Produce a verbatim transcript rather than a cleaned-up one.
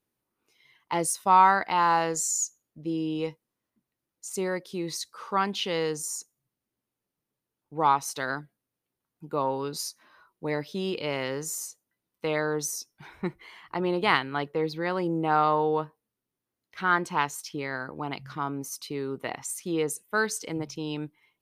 As far as the Syracuse Crunches roster goes, where he is, there's, I mean, again, like there's really no contest here when it comes to this. He is first in the team